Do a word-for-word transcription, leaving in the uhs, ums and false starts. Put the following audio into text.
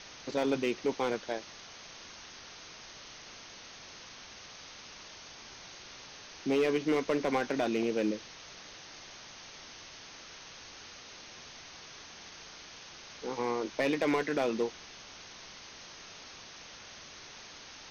मसाला देख लो कहाँ रखा है। नहीं, अब इसमें अपन टमाटर डालेंगे पहले। हाँ, पहले टमाटर डाल दो।